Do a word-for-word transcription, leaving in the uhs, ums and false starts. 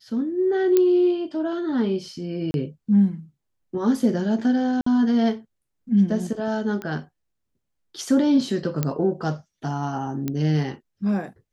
そんなに取らないし、うん。もう汗だらだらで、ひたすうん。らなんか基礎練習とかが多かったんで、うん。はい。